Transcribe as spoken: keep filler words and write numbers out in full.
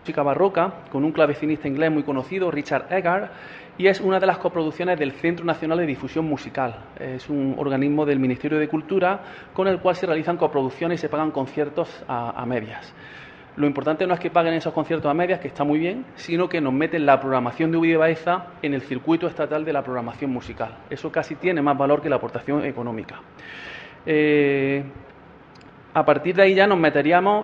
música barroca con un clavecinista inglés muy conocido, Richard Egarr, y es una de las coproducciones del Centro Nacional de Difusión Musical. Es un organismo del Ministerio de Cultura con el cual se realizan coproducciones y se pagan conciertos a, a medias. Lo importante no es que paguen esos conciertos a medias, que está muy bien, sino que nos meten la programación de Ubide Baeza en el circuito estatal de la programación musical. Eso casi tiene más valor que la aportación económica. Eh, a partir de ahí ya nos meteríamos